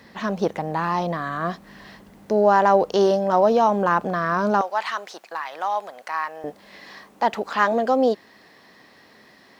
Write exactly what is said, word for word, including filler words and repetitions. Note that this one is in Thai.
ทำผิดกันได้นะตัวเราเองเราก็ยอมรับนะเราก็ทำผิดหลายรอบเหมือนกันแต่ทุกครั้งมันก็มี